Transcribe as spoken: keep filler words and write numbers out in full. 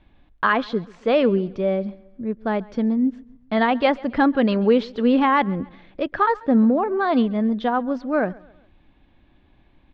"I should say we did," replied Timmons, "and I guess the company wished we hadn't. It cost them more money than the job was worth."